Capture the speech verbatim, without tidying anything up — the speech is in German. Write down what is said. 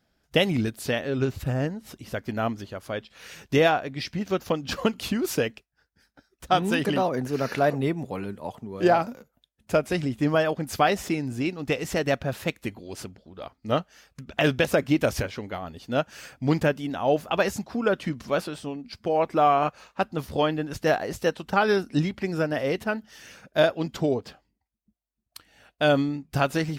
Danny Lithanth, ich sag den Namen sicher falsch, der gespielt wird von John Cusack. Tatsächlich. Genau, in so einer kleinen Nebenrolle auch nur. Ja, ja, tatsächlich, den wir ja auch in zwei Szenen sehen und der ist ja der perfekte große Bruder, ne? Also besser geht das ja schon gar nicht, ne? Muntert ihn auf, aber ist ein cooler Typ, weißt du, ist so ein Sportler, hat eine Freundin, ist der, ist der totale Liebling seiner Eltern äh, und tot. Ähm, tatsächlich